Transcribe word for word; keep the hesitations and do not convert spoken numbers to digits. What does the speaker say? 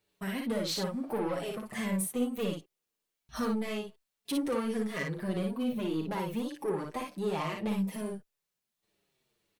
hóa đời sống của Epoch Times tiếng Việt. Hôm nay, chúng tôi hân hạnh gửi đến quý vị bài viết của tác giả Đan Thư.